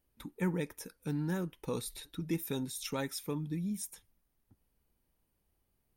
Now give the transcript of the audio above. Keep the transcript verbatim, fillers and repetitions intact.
to erect an outpost to defend strikes from the east.